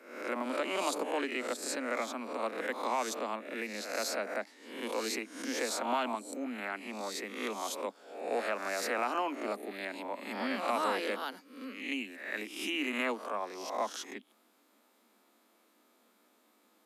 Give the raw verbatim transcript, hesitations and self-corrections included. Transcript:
Mutta ilmastopolitiikasta sen verran sanottava, että Pekka Haavistohan linjasi tässä, että nyt olisi kyseessä maailman kunnianhimoisin ilmasto-ohjelma, ja siellähän on kyllä kunnianhimoinen mm, tavoite. Mm. Niin, eli hiilineutraalius kaksikymmentä